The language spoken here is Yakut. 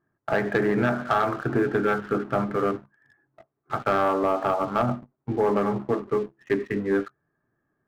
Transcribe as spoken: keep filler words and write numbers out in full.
Айталина аан кытыытыгар сыстан туран атаалаатаҕына буоларын курдук сип синньигэс